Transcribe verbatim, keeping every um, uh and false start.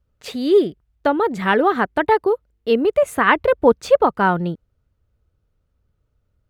ଛି! ତମ ଝାଳୁଆ ହାତଟାକୁ ଏମିତି ସାର୍ଟରେ ପୋଛି ପକାଅନି ।